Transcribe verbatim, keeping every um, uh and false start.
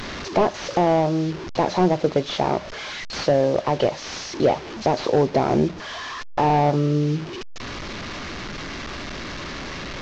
that's um, that sounds like a good shout. So I guess, yeah, that's all done. Um,